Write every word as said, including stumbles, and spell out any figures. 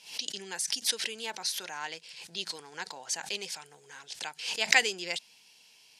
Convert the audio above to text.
in una schizofrenia pastorale, dicono una cosa e ne fanno un'altra. E accade in diversi